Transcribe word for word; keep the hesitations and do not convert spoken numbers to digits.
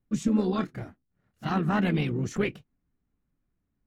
Usumawatka, Thalvadame Rushwick.